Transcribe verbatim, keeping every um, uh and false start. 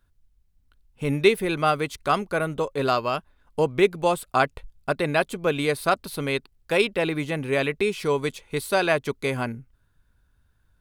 ਹਿੰਦੀ ਫਿਲਮਾਂ ਵਿੱਚ ਕੰਮ ਕਰਨ ਤੋਂ ਇਲਾਵਾ ਉਹ ਬਿੱਗ ਬੌਸ ਅੱਠ ਅਤੇ ਨੱਚ ਬਲੀਏ ਸੱਤ ਸਮੇਤ ਕਈ ਟੈਲੀਵਿਜ਼ਨ ਰਿਐਲਿਟੀ ਸ਼ੋਅ ਵਿੱਚ ਹਿੱਸਾ ਲੈ ਚੁੱਕੇ ਹਨ।